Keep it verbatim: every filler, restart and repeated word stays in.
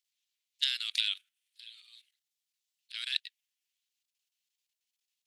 Ah, no, claro. Pero... La verdad...